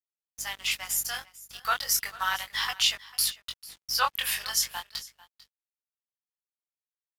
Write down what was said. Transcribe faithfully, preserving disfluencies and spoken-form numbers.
Seine Schwester, die Gottesgemahlin Hatschepsut, sorgte für das Land.